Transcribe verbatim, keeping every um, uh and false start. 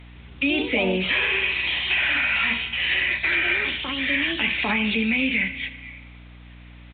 Eating. I finally made it. I finally made it.